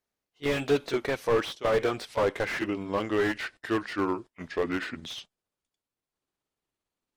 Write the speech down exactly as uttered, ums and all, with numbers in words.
He undertook efforts to identify Kashubian language, culture, and traditions.